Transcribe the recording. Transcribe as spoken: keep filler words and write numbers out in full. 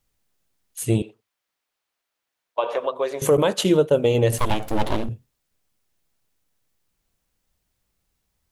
Sim. Pode ser uma coisa informativa também nessa leitura, né?